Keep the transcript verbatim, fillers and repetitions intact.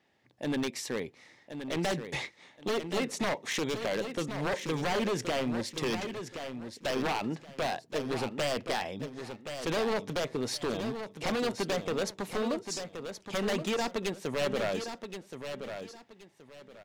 and the next three. And, the next and they, three. let, and let's not sugarcoat it. The, not the Raiders game was turned. They won, but it was a bad game. So they were off the back of the Storm. Coming off the back of this performance, can they get up against the Rabbitohs?